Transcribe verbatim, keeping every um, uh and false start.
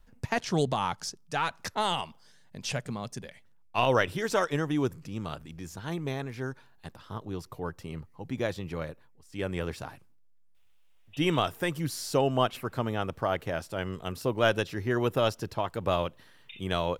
petrol box dot com and check them out today. All right, here's our interview with Dima, the design manager at the Hot Wheels core team. Hope you guys enjoy it. We'll see you on the other side. Dima, thank you so much for coming on the podcast. I'm I'm so glad that you're here with us to talk about, you know,